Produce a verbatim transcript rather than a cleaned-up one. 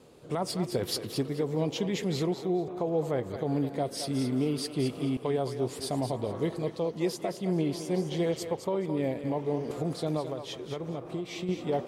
Plac Litewski, kiedy go wyłączyliśmy z ruchu kołowego, komunikacji miejskiej i pojazdów samochodowych, no to jest takim miejscem, gdzie spokojnie mogą funkcjonować zarówno piesi, jak